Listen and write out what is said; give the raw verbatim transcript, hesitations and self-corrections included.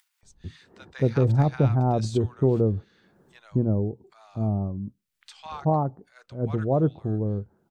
that they, that have, they have to have, to have this, this sort of, you know, you know um, talk, talk at the water cooler